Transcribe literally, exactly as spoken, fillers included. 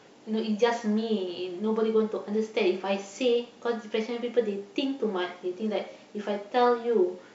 you know, it's just me, nobody going to understand if I say, cause depression people they think too much, they think that if I tell you